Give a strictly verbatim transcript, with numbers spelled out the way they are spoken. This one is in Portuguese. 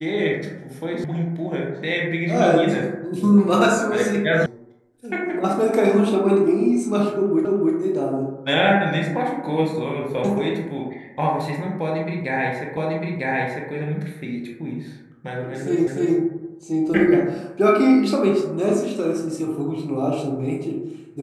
Que, tipo, foi empurra. É briga de É, menina. no máximo, Tá assim, ligado? no máximo ele caiu no chão, mas ninguém se machucou muito, muito, nem nada. Nada, nem se machucou, só, só foi tipo, ó, vocês não podem brigar, isso é podem brigar, isso é coisa muito feia, tipo isso. Mais ou menos Sim, assim. sim, sim, tô ligado. Pior que, justamente, nessa história assim, se eu for continuar, justamente.